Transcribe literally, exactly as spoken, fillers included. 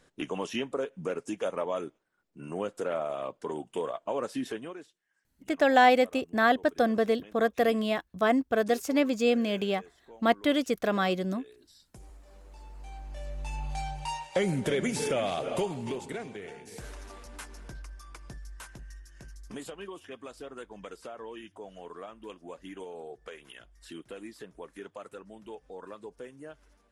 Y como siempre, Bertica Raval, nuestra productora. Ahora sí, señores. ആയിരത്തി തൊള്ളായിരത്തി നാൽപ്പത്തൊൻപതിൽ പുറത്തിറങ്ങിയ വൻ പ്രദർശന വിജയം നേടിയ മറ്റൊരു ചിത്രമായിരുന്നു Mis amigos, qué placer de conversar hoy con Orlando El Guajiro Peña. Si usted dice en cualquier parte del mundo Orlando Peña,